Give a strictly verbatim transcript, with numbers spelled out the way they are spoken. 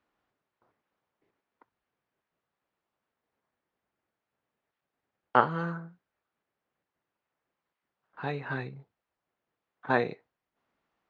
ああ。はいはい。はい。